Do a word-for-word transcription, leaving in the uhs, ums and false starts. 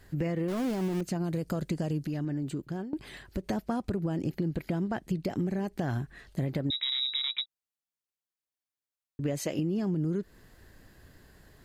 Barrow yang memecahkan rekor di Karibia menunjukkan betapa perubahan iklim berdampak tidak merata terhadap biasa ini yang menurut